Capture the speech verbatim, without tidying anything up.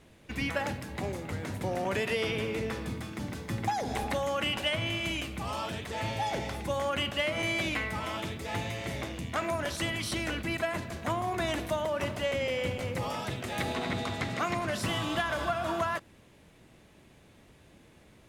Be back home in forty days. forty days. forty days. forty days. forty days. I'm gonna say she'll be back home in forty days. forty days. I'm gonna send out a worldwide